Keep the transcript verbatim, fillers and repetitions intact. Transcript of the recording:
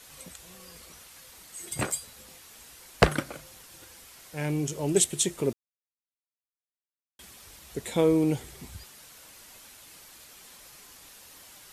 And on this particular, the cone